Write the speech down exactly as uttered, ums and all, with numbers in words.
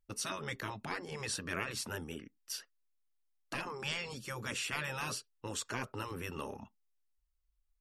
то целыми компаниями собирались на мельнице. Там мельники угощали нас мускатным вином.